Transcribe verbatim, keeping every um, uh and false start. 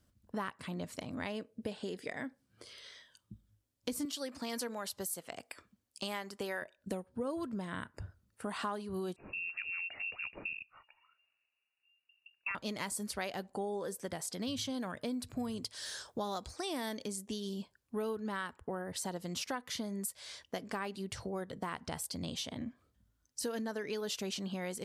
that kind of thing, right? Behavior. Essentially, plans are more specific, and they're the roadmap for how you would, in essence, right? A goal is the destination or endpoint, while a plan is the roadmap or set of instructions that guide you toward that destination. So another illustration here is